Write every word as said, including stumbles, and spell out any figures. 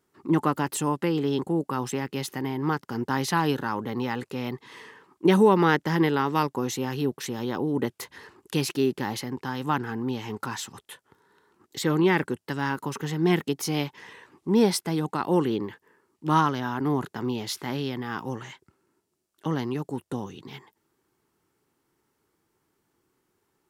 joka katsoo peiliin kuukausia kestäneen matkan tai sairauden jälkeen ja huomaa, että hänellä on valkoisia hiuksia ja uudet keski-ikäisen tai vanhan miehen kasvot. Se on järkyttävää, koska se merkitsee miestä, joka olin, vaaleaa nuorta miestä ei enää ole. Olen joku toinen.